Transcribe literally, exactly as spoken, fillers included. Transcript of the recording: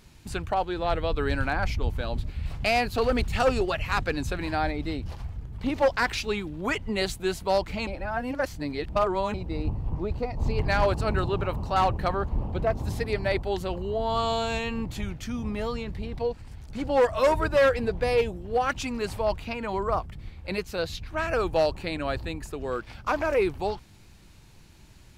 and probably a lot of other international films. And so let me tell you what happened in seventy-nine A D. People actually witnessed this volcano. Now, I'm investigating it. A D. We can't see it now. It's under a little bit of cloud cover, but that's the city of Naples. A one to two million people. People were over there in the bay watching this volcano erupt. And it's a stratovolcano, I think is the word. I'm not a volcano